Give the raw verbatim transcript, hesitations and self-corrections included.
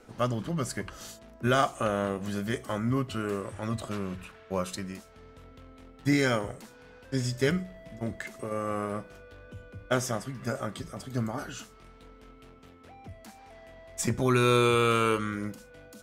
pas de retour parce que là, euh, vous avez un autre, euh, un autre euh, truc pour acheter des, des, euh, des items. Donc, euh, là, c'est un truc, un, un truc d'amarrage. C'est pour le...